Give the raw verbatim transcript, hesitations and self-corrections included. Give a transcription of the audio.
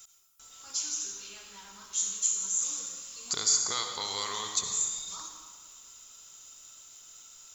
тоска паваротти